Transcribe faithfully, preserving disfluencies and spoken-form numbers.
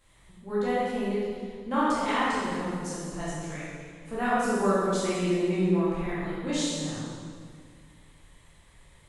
were dedicated not to add to the comforts of the peasantry, for that was a work which they neither knew nor apparently wished to know,